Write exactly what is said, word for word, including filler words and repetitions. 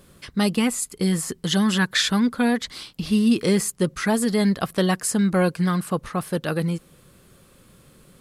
My guest is Jean-Jacques Schonkert. He is the president of the Luxembourg non-for-profit organization